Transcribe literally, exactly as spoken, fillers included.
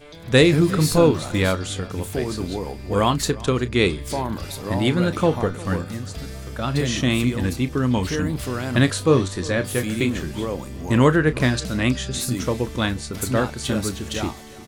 They who composed the outer circle of faces were on tiptoe to gaze, and even the culprit for an instant forgot his shame in a deeper emotion and exposed his abject features in order to cast an anxious and troubled glance at the dark assemblage of sheep.